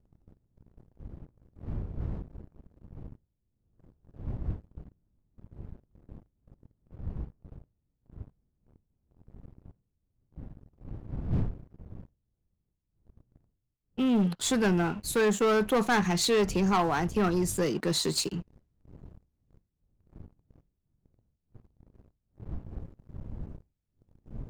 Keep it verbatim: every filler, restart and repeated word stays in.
嗯，是的呢，所以说做饭还是挺好玩、挺有意思的一个事情。